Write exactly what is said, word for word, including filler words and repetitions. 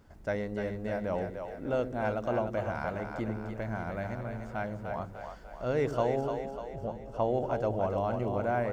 ใจเย็นๆเนี่ยเดี๋ยวเลิกงานแล้วก็ลองไปหาอะไรกินไปหาอะไรให้มันคลายหัวเอ้ยเขาเขาอาจจะหัวร้อนอยู่ก็ได้